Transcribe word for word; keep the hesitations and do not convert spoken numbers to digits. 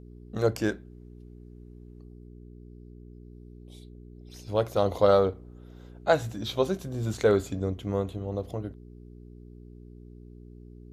Ok. C'est vrai que c'est incroyable. Ah, c'était- je pensais que c'était des esclaves aussi, donc tu m'en tu m'en apprends quelque